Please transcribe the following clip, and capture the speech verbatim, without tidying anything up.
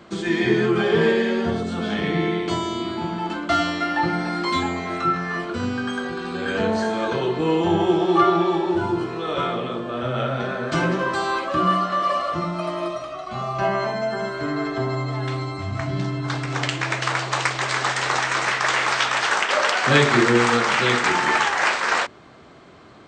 She is to me. It's the old lullaby. Thank you very much. Thank you.